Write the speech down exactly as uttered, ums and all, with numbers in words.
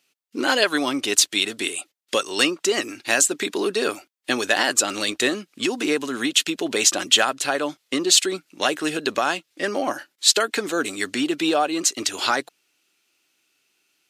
Not everyone gets B two B, but LinkedIn has the people who do. And with ads on LinkedIn, you'll be able to reach people based on job title, industry, likelihood to buy, and more. Start converting your B two B audience into high